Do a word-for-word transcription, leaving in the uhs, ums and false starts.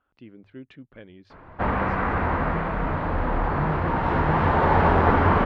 Even threw two pennies.